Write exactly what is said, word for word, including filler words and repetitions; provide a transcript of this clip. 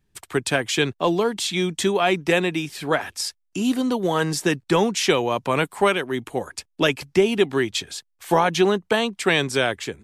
Protection alerts you to identity threats, even the ones that don't show up on a credit report, like data breaches, fraudulent bank transactions,